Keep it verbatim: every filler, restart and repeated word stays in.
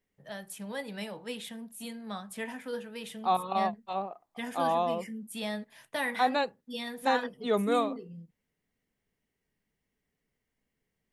呃，请问你们有卫生巾吗？其实他说的是卫生哦间，哦其实他说的是卫哦，生间，但是啊，他那间那发的是有没有？精灵。